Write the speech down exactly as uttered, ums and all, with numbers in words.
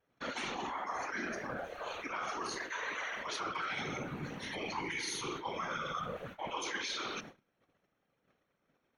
La força, mas também compromisso com ela, com todos os cristãos.